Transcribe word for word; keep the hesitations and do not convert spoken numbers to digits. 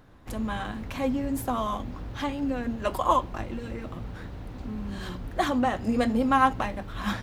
จะมาแค่ยื่นซองให้เงินแล้วก็ออกไปเลยเหรอทำแบบนี้มันไม่มากไปนะคะ